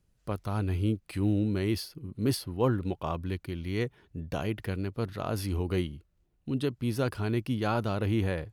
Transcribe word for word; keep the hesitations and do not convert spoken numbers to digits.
پتہ نہیں کیوں میں اس مس ورلڈ مقابلے کے لیے ڈائٹ کرنے پر راضی ہو گئی۔ مجھے پیزا کھانے کی یاد آ رہی ہے۔